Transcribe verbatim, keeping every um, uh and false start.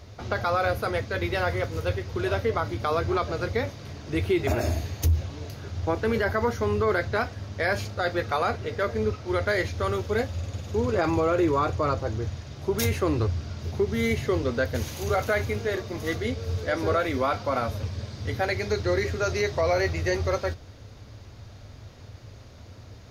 একটা কালার আছে, আমি একটা ডিজাইন আগে আপনাদেরকে খুলে দেখাই, বাকি কালারগুলো আপনাদেরকে দেখিয়ে দেবেন। প্রথমেই দেখাবো সুন্দর একটা অ্যাশ টাইপের কালার, এটাও কিন্তু পুরোটা স্টোনের উপরে ফুল এমব্রয়ডারি ওয়ার্ক করা থাকবে, খুবই সুন্দর খুবই সুন্দর। দেখেন পুরাটাই কিন্তু এরকম হেভি এমব্রয়ডারি ওয়ার্ক করা আছে, এখানে কিন্তু জরি সুতা দিয়ে কলারে ডিজাইন করা থাকে।